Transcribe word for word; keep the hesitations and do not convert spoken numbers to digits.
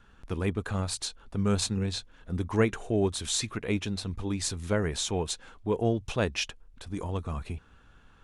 The labor castes, the mercenaries, and the great hordes of secret agents and police of various sorts were all pledged to the oligarchy.